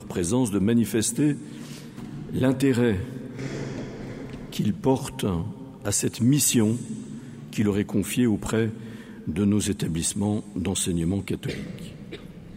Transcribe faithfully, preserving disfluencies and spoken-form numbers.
présence de manifester l'intérêt qu'il porte à cette mission qu'il aurait confiée auprès de nos établissements d'enseignement catholique.